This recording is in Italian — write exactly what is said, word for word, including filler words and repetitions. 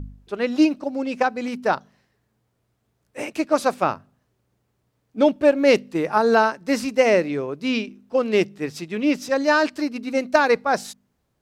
nell'incomunicabilità. E che cosa fa? Non permette al desiderio di connettersi, di unirsi agli altri, di diventare passivo.